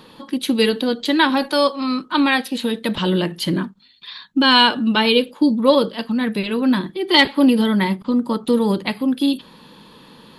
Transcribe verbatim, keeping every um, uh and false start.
কিছু বেরোতে হচ্ছে না, হয়তো উম, আমার আজকে শরীরটা ভালো লাগছে না, বা বাইরে খুব রোদ, এখন আর বেরোবো না, এই তো এখনই ধরো না, এখন কত রোদ, এখন কি